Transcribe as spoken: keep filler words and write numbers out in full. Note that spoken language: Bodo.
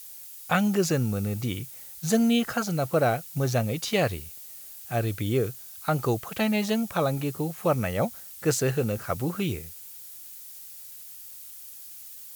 आं गोजोन मोनो दि जोंनि खाजोनाफोरा मोजाङै थियारि, आरो बेयो आंखौ फोथायनायजों फालांगिखौ फुवारनायाव गोसो होनो खाबु होयो।